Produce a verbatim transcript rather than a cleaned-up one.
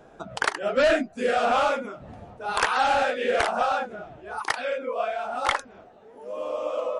يا بنت يا هنا تعالي يا هنا يا حلوة يا هنا.